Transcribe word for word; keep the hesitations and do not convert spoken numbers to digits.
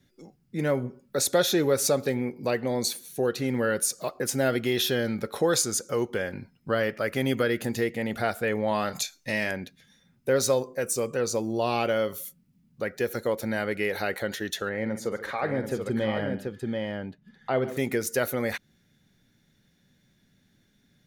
you know, especially with something like Nolans fourteen, where it's it's navigation, the course is open, right? Like anybody can take any path they want, and there's a it's a there's a lot of like difficult to navigate high country terrain, and so the cognitive so the demand, cognitive demand, I would think, is definitely